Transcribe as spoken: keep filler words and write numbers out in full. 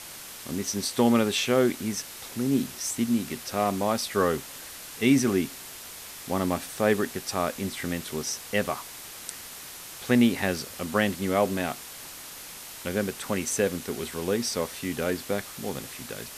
On this instalment of the show is Plini Sydney Guitar Maestro. Easily one of my favourite guitar instrumentalists ever. Plini has a brand new album out November twenty-seventh that was released, so a few days back, more than a few days